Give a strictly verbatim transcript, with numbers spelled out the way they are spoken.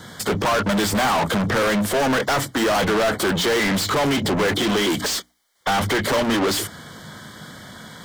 Department is now comparing former F B I Director James Comey to WikiLeaks. After Comey was